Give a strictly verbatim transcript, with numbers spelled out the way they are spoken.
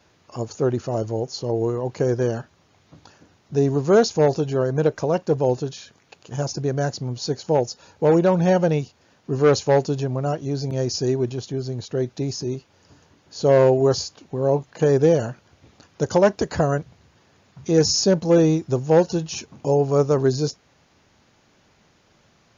of thirty-five volts, so we're okay there. The reverse voltage or emitter collector voltage has to be a maximum of six volts. Well, we don't have any reverse voltage and we're not using A C, we're just using straight D C, so we're, we're okay there. The collector current is simply the voltage over the resist